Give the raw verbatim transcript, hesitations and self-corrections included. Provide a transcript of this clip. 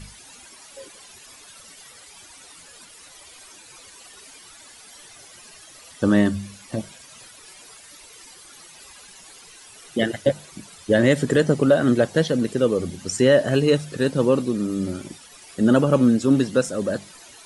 تمام. يعني يعني هي فكرتها كلها، انا ما لعبتهاش قبل كده برضو، بس هي هل هي فكرتها برضو ان ان انا بهرب من زومبيز بس او بقى